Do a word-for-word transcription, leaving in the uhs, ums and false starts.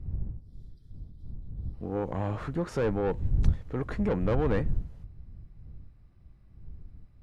뭐, 아, 흑역사에 뭐 별로 큰 게 없나 보네.